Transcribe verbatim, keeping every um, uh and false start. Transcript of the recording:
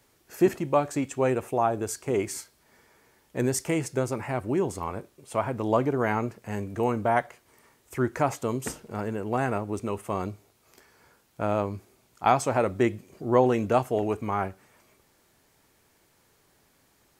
fifty bucks each way to fly this case. And this case doesn't have wheels on it, so I had to lug it around, and going back through customs uh, in Atlanta was no fun. Um, I also had a big rolling duffel with my